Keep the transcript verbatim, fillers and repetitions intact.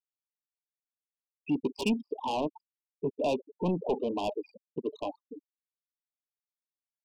Die Betriebsart ist als unproblematisch zu betrachten.